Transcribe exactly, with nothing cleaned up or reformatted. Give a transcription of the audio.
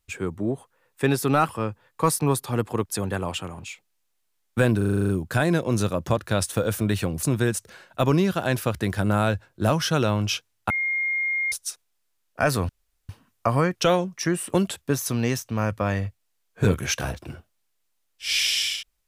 Hörbuch findest du nachher kostenlos tolle Produktion der Lauscher Lounge. Wenn du keine unserer Podcast-Veröffentlichungen wissen willst, abonniere einfach den Kanal Lauscher Lounge. Also, ahoi, ciao, tschüss und bis zum nächsten Mal bei Hörgestalten.